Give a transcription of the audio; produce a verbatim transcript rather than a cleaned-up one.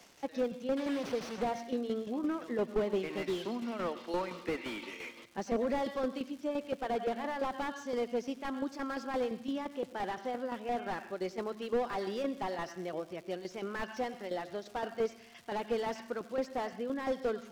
a quien tiene necesidad y ninguno lo puede impedir. Nessuno lo può impedire. Asegura el pontífice que para llegar a la paz se necesita mucha más valentía que para hacer la guerra. Por ese motivo alienta las negociaciones en marcha entre las dos partes para que las propuestas de un alto el